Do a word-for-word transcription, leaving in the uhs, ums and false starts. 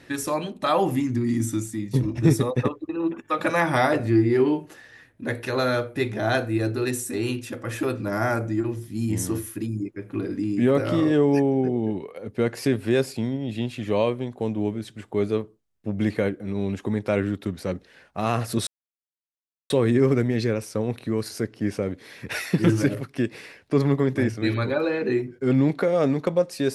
O pessoal não tá ouvindo isso, assim, tipo, o pessoal tá ouvindo o que toca na rádio, e eu, naquela pegada, e adolescente, apaixonado, e eu vi, Sim. sofria com aquilo ali e Pior que tal. eu. Pior que você vê assim, gente jovem, quando ouve esse tipo de coisa, publica no- nos comentários do YouTube, sabe? Ah, sou só eu da minha geração que ouço isso aqui, sabe? Não sei Exato. por quê. Todo mundo comenta Mas isso, tem mas uma tipo, galera aí. eu nunca, nunca bati